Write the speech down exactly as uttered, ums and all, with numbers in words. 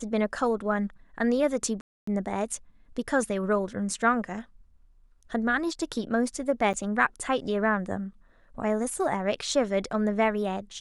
had been a cold one, and the other two in the bed, because they were older and stronger, had managed to keep most of the bedding wrapped tightly around them, while little Eric shivered on the very edge.